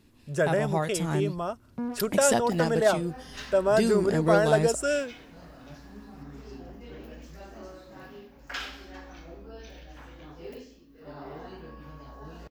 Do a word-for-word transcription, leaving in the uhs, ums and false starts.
have a hard time accepting that, but you do and realize.